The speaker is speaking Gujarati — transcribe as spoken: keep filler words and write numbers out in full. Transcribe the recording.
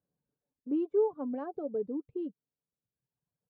બીજું હમણાં તો બધું ઠીક.